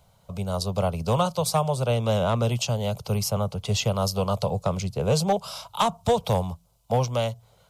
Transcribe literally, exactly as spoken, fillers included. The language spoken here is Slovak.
aby nás zobrali do NATO. Samozrejme, Američania, ktorí sa na to tešia, nás do NATO okamžite vezmu a potom môžeme